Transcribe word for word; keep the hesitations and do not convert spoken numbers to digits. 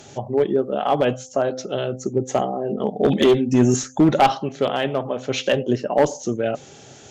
auch nur ihre Arbeitszeit äh, zu bezahlen, um eben dieses Gutachten für einen nochmal verständlich auszuwerten.